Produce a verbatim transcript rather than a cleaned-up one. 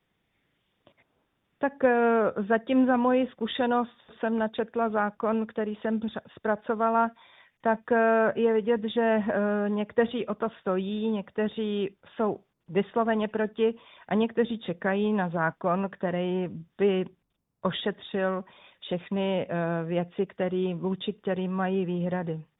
Tak zatím za moji zkušenost jsem načetla zákon, který jsem zpracovala, tak je vidět, že někteří o to stojí, někteří jsou vysloveně proti a někteří čekají na zákon, který by ošetřil všechny věci, který, vůči kterým mají výhrady.